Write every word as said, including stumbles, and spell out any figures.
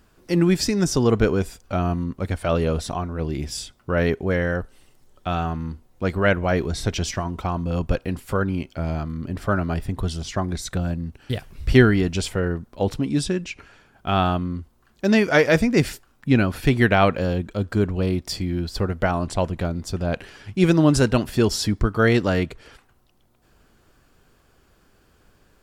And we've seen this a little bit with um, like Aphelios on release, right? Where um, like red white was such a strong combo, but Inferni um, Infernum I think was the strongest gun. Yeah. Period, just for ultimate usage. Um, and they, I, I think they've you know figured out a, a good way to sort of balance all the guns so that even the ones that don't feel super great, like